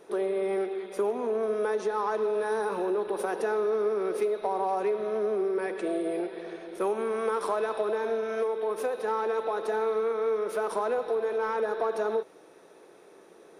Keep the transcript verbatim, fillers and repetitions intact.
ثم جعلناه نطفة في قرار مكين ثم خلقنا النطفة علقة فخلقنا العلقة